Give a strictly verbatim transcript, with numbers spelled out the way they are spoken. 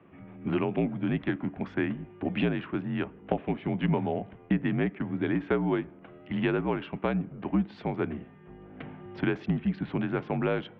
Nous allons donc vous donner quelques conseils pour bien les choisir en fonction du moment et des mets que vous allez savourer. Il y a d'abord les champagnes bruts sans année. Cela signifie que ce sont des assemblages